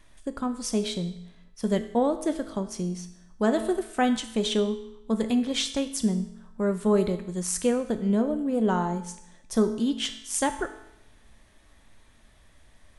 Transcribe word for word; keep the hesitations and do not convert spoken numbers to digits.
the conversation so that all difficulties, whether for the French official or the English statesman, were avoided with a skill that no one realized till each separate